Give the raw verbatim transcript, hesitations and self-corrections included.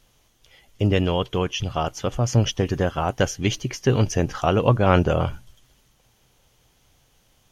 In der Norddeutschen Ratsverfassung stellte der Rat das wichtigste und zentrale Organ dar.